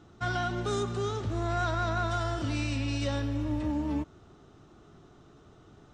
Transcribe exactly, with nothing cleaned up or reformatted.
Dalam buku harianmu